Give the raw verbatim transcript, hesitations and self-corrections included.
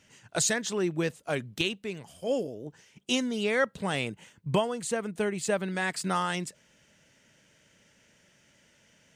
essentially with a gaping hole in the airplane. Boeing seven thirty-seven MAX nines